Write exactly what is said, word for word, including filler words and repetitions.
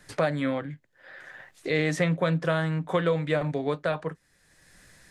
español. Eh, se encuentra en Colombia, en Bogotá, porque